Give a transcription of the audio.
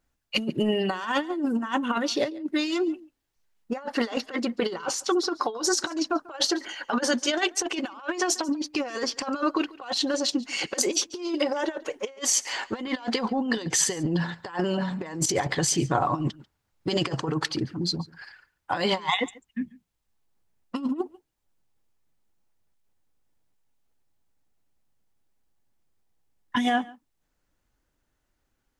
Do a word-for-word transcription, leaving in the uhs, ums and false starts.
Nein, nein, habe ich irgendwie ja, vielleicht, weil die Belastung so groß ist, kann ich mir vorstellen. Aber so direkt, so genau habe ich das noch nicht gehört. Ich kann mir aber gut vorstellen, dass es stimmt. Was ich ge- gehört habe, ist, wenn die Leute hungrig sind, dann werden sie aggressiver und weniger produktiv und so. Aber ja, mhm. Ah ja.